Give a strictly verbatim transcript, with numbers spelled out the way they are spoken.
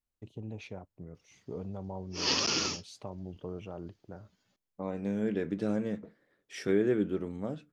şekilde şey yapmıyoruz. Önlem almıyoruz. Yani İstanbul'da özellikle. Aynen öyle. Bir de hani şöyle de bir durum var.